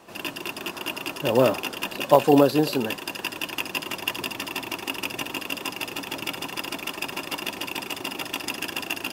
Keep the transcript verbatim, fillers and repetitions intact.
Oh wow, it's off almost instantly.